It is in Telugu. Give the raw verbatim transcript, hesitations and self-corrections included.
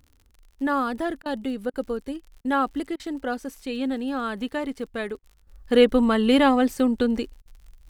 నా ఆధార్ కార్డు ఇవ్వకపోతే నా అప్లికేషన్ ప్రాసెస్ చెయ్యనని ఆ అధికారి చెప్పాడు. రేపు మళ్ళీ రావాల్సి ఉంటుంది.